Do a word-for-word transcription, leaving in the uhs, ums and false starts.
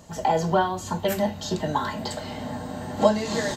As well, something to keep in mind. Well, New Jersey